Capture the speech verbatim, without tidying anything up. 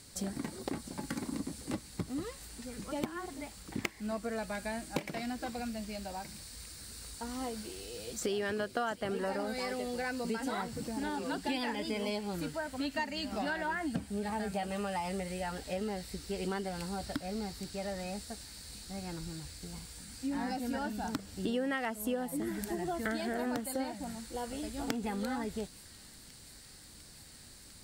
No, pero la vaca, ahorita ya no está porque me están siguiendo vaca. Ay, bicho. Sí, yo ando toda temblorosa. Era un gran bombazo. No, no, ¿quién anda el teléfono? Sí puede comer. Pica rico. Yo lo ando. Mira, llamémosla a Elmer, digamos, Elmer si quiere, y mándelo a nosotros. Elmer si quiere de esto, tráiganos una plata. Y una gaseosa. Y una gaseosa. Ajá, por teléfono. La vi. En llamada, que